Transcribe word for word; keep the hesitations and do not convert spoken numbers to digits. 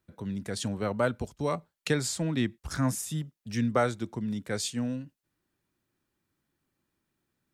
la communication verbale pour toi. Quels sont les principes d'une base de communication ?